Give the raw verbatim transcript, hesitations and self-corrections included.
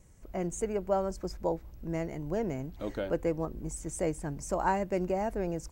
And City of Wellness was for both men and women, okay. but they want me to say something. So I have been gathering in